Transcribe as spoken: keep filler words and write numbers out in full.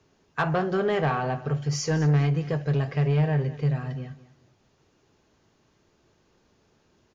Abbandonerà la professione medica per la carriera letteraria.